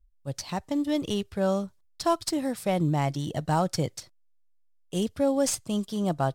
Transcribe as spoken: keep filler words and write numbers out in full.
What happened when April talked to her friend Maddie about it? April was thinking about